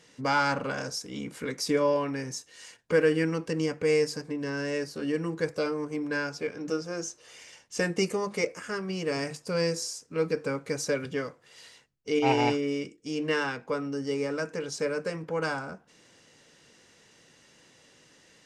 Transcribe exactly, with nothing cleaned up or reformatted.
barras y flexiones, pero yo no tenía pesas ni nada de eso. Yo nunca estaba en un gimnasio. Entonces sentí como que, ah, mira, esto es lo que tengo que hacer yo. Ajá. Y, y nada, cuando llegué a la tercera temporada,